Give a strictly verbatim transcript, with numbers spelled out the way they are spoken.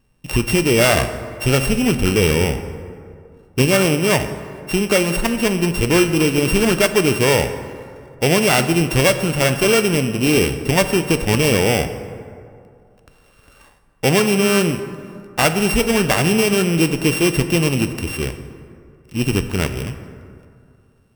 교체돼야 제가 책임을 져요. 왜냐면요, 지금까지는 삼성 등 재벌들에게 세금을 깎아줘서 어머니 아들인 저 같은 사람 셀러리맨들이 종합소득세 더 내요. 어머니는 아들이 세금을 많이 내는 게 좋겠어요? 적게 내는 게 좋겠어요? 이게 더 접근하고요.